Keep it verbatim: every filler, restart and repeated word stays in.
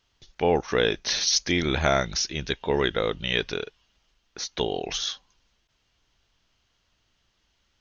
His portrait still hangs in the corridor near the stalls.